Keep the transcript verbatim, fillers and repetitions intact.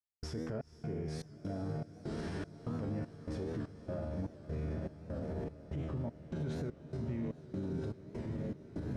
S K, que es una compañía farmacéutica. Y como ustedes viven